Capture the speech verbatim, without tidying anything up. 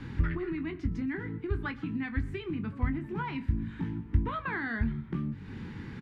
When we went to dinner, it was like he'd never seen me before in his life. Bummer!